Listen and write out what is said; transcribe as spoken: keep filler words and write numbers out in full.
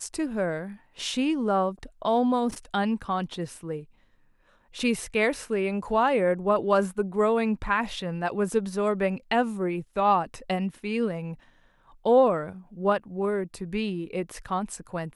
Next to her, she loved almost unconsciously. She scarcely inquired what was the growing passion that was absorbing every thought and feeling, or what were to be its consequences.